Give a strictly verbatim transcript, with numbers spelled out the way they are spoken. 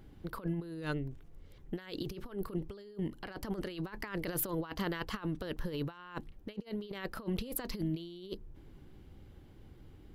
คนเมืองนายอิทธิพลคุณปลื้มรัฐมนตรีว่าการกระทรวงวัฒนธรรมเปิดเผยว่าในเดือนมีนาคมที่จะถึงนี้